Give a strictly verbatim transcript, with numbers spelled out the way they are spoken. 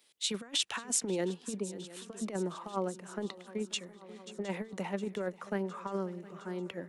She rushed past me unheeding and fled down the hall like a hunted creature, and I heard the heavy door clang hollowly behind her.